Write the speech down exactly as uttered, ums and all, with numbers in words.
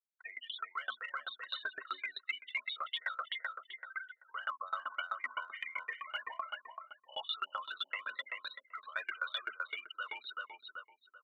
pages of Rambam, specifically his teachings on charity. Rambam, Rabbi Moshe Feinstein, also known as Maimonides, provided us with eight levels, levels, levels, levels.